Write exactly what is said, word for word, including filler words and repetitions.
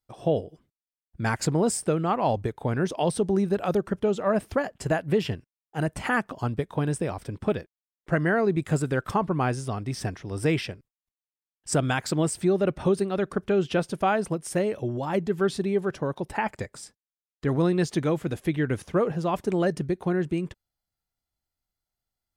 whole. Maximalists, though not all Bitcoiners, also believe that other cryptos are a threat to that vision, an attack on Bitcoin as they often put it, primarily because of their compromises on decentralization. Some maximalists feel that opposing other cryptos justifies, let's say, a wide diversity of rhetorical tactics. Their willingness to go for the figurative throat has often led to Bitcoiners being